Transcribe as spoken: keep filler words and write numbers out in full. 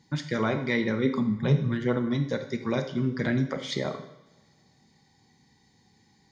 Esquelet gairebé complet majorment articulat i un crani parcial.